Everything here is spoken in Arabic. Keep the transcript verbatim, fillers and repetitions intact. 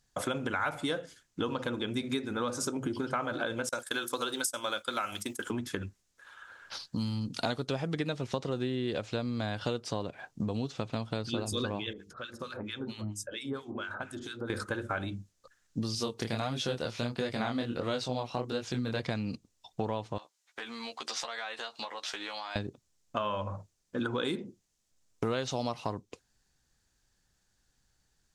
افلام بالعافيه اللي هم كانوا جامدين جدا، اللي هو اساسا ممكن يكون اتعمل مثلا خلال الفتره دي مثلا ما لا يقل عن مئتين ثلاثمئة فيلم. امم انا كنت بحب جدا في الفتره دي افلام خالد صالح، بموت في افلام خالد خالد صالح صالح بصراحه. جامد، خالد صالح جامد امم ومثاليه وما حدش يقدر يختلف عليه. بالظبط، كان عامل شويه افلام كده، كان عامل الرئيس عمر حرب، ده الفيلم ده كان خرافه، فيلم ممكن تتفرج عليه ثلاث مرات في اليوم عادي. اه اللي هو ايه؟ الرئيس عمر حرب.